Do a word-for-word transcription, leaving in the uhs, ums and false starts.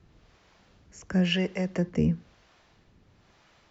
скажи это ты